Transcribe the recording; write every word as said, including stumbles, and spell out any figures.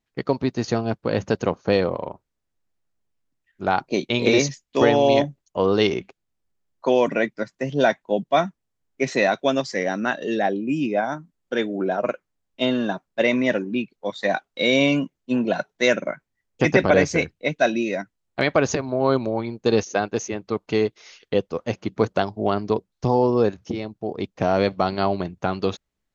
¿Qué competición es pues, este trofeo? La Ok, English Premier esto, League. correcto, esta es la copa que se da cuando se gana la liga regular en la Premier League, o sea, en Inglaterra. ¿Qué ¿Qué te te parece? parece esta liga? A mí me parece muy, muy interesante. Siento que estos equipos están jugando todo el tiempo y cada vez van aumentando